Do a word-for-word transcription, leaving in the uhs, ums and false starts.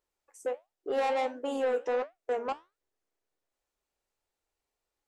y el envío y todo lo demás.